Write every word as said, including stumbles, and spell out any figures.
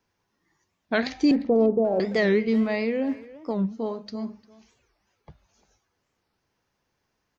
Articolo del Daily Mail con foto.